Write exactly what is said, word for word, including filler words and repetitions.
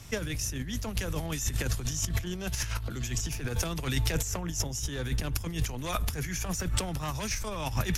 avec ses huit encadrants et ses quatre disciplines. L'objectif est d'atteindre les quatre cents licenciés avec un premier tournoi prévu fin septembre à Rochefort. Et